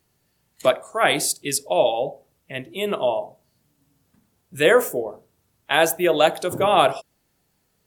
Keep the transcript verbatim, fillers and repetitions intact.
But Christ is all and in all. Therefore, as the elect of God,